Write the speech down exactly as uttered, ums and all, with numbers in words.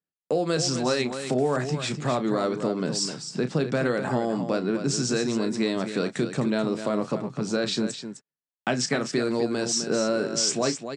Ole Miss is laying four. I think you should probably ride with Ole Miss. They play better at home, but this is anyone's game. I feel like could come down to the final couple of possessions. I just got a feeling Ole Miss uh, slight